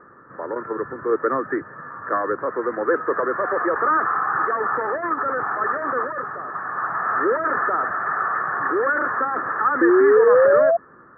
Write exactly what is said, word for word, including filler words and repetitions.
Balón sobre el punto de penalti. Cabezazo de Modesto, cabezazo hacia atrás. Y autogol del Español de Huertas. Huertas. Huertas ha metido la pelota.